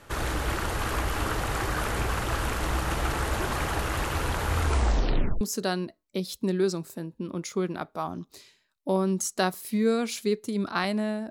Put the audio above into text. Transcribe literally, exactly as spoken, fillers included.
Musste dann echt eine Lösung finden und Schulden abbauen. Und dafür schwebte ihm eine